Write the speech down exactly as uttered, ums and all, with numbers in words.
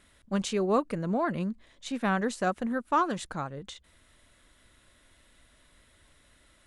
When she awoke in the morning, she found herself in her father's cottage.